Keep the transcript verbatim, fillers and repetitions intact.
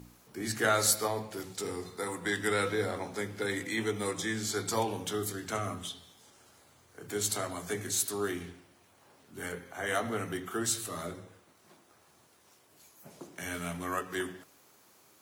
These guys thought that uh, that would be a good idea. I don't think they, even though Jesus had told them two or three times, at this time, I think it's three, that, hey, I'm going to be crucified, and I'm going to be